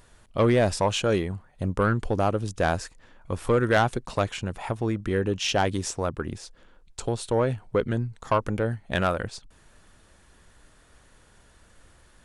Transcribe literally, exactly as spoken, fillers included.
Oh yes, I'll show you. And Byrne pulled out of his desk a photographic collection of heavily bearded, shaggy celebrities. Tolstoy, Whitman, Carpenter, and others.